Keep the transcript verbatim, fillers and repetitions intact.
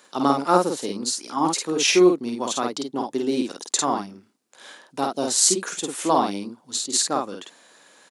Among other things, the article assured me what I did not believe at the time, that the secret of flying was discovered.